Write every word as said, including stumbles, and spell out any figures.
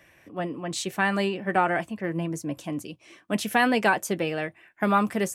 When when she finally, her daughter, I think her name is Mackenzie, when she finally got to Baylor, her mom could have